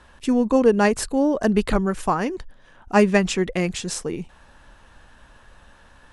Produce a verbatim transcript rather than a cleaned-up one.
You will go to night school and become refined? I ventured anxiously.